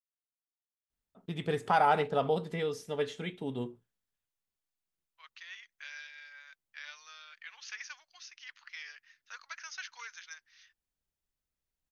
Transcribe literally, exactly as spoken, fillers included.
Pedir pra eles pararem, pelo amor de Deus, senão vai destruir tudo. Ok, é, ela. Eu não sei se eu vou conseguir, porque. Sabe como é que são essas coisas, né?